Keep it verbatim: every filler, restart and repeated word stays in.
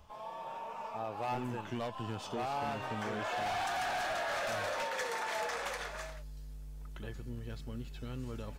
Ah, Wahnsinn. Unglaublicher Stoß von der ja. Gleich wird man mich erstmal nicht hören, weil der